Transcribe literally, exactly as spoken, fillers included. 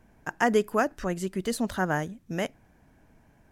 adéquate pour exécuter son travail, mais